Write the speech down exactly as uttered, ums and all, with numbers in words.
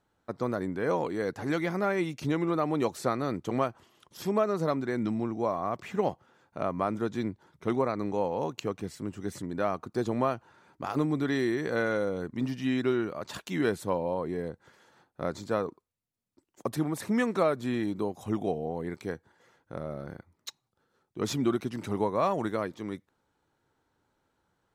어떤 날인데요. 예, 달력이 하나의 이 기념일로 남은 역사는 정말 수많은 사람들의 눈물과 피로 아, 만들어진 결과라는 거 기억했으면 좋겠습니다. 그때 정말 많은 분들이 에, 민주주의를 찾기 위해서 예, 아, 진짜 어떻게 보면 생명까지도 걸고 이렇게 아, 열심히 노력해준 결과가 우리가 좀